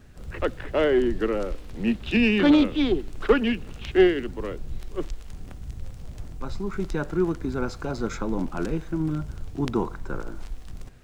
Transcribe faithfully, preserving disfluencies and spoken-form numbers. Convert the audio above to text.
Какая игра? Микина. Канитель. Канитель, брат. Послушайте отрывок из рассказа «Шалом алейхем» у доктора.